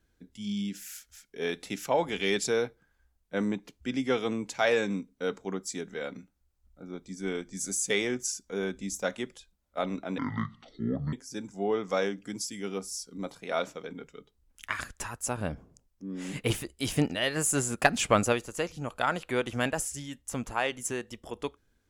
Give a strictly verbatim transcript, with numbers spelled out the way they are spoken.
die F- äh, T V-Geräte äh, mit billigeren Teilen äh, produziert werden. Also diese, diese Sales, äh, die es da gibt, an, an Elektronik sind wohl, weil günstigeres Material verwendet wird. Ach, Tatsache. Mhm. Ich, ich finde, das ist ganz spannend, das habe ich tatsächlich noch gar nicht gehört. Ich meine, dass sie zum Teil diese, die Produkte